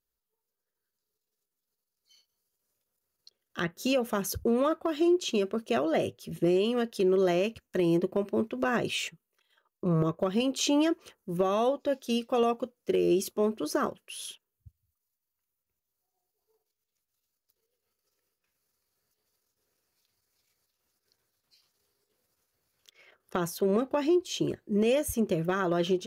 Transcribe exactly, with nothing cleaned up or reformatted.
Aqui eu faço uma correntinha, porque é o leque. Venho aqui no leque, prendo com ponto baixo. Uma correntinha, volto aqui e coloco três pontos altos. Faço uma correntinha. Nesse intervalo, a gente